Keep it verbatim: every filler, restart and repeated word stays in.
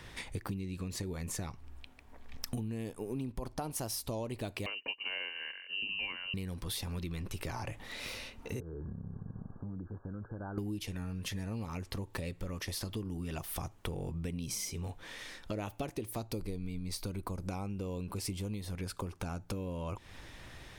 e quindi di conseguenza un, un'importanza storica che noi non possiamo dimenticare. Eh, uno dice se non c'era lui ce n'era, ce n'era un altro, ok, però c'è stato lui e l'ha fatto benissimo. Ora, a parte il fatto che mi, mi sto ricordando, in questi giorni sono riascoltato